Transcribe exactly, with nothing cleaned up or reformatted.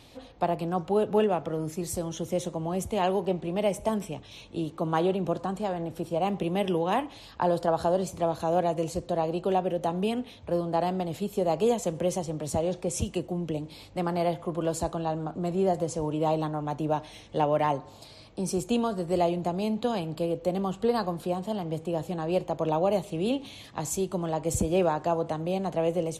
para que no pu- vuelva a producirse un suceso como este, algo que en primera instancia y con mayor importancia beneficiará en primer lugar a los trabajadores y trabajadoras del sector agrícola, pero también redundará en beneficio de aquellas empresas y empresarios que sí que cumplen de manera escrupulosa con las medidas de seguridad y la normativa laboral. Insistimos desde el Ayuntamiento en que tenemos plena confianza en la investigación abierta por la Guardia Civil, así como la que se lleva a cabo también a través del